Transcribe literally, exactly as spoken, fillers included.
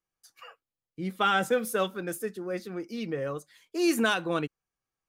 he finds himself in a situation with emails, he's not going to